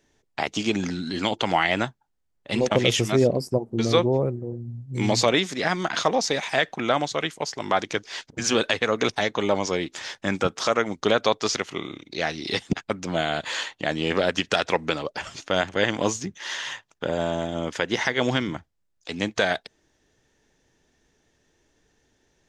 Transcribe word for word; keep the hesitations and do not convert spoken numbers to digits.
هتيجي لنقطه معينه انت ما النقطة فيش مثلا. الأساسية أصلا في بالظبط. الموضوع إنه مم. المصاريف دي اهم، خلاص هي الحياه كلها مصاريف اصلا بعد كده. بالنسبه لاي راجل الحياه كلها مصاريف. انت تتخرج من الكليه تقعد تصرف ال- يعني لحد ما، يعني بقى دي بتاعت ربنا بقى. فا- فاهم قصدي؟ ف... فدي حاجه مهمه ان انت